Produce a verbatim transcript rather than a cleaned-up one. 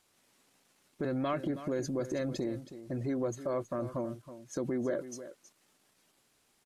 But the market-place was empty, and he was far from home, so we wept.